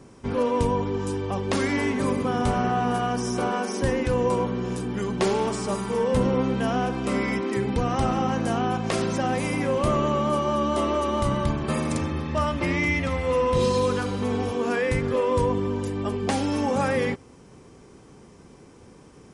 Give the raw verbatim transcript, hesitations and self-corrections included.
Ako'y umasa sa'yo, lubos akong natitiwala sa iyo. Panginoon, ang buhay ko, ang buhay